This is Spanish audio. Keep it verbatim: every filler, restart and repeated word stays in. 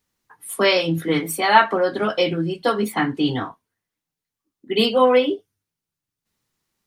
fue influenciada por otro erudito bizantino, Grigori